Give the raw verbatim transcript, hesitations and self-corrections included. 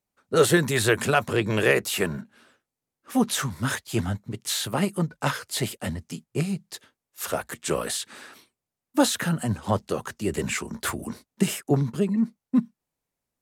Das sind diese klapprigen Rädchen. »Wozu macht jemand mit zweiundachtzig eine Diät?« fragt Joyce. »Was kann ein Hotdog dir denn schon tun? Dich umbringen?«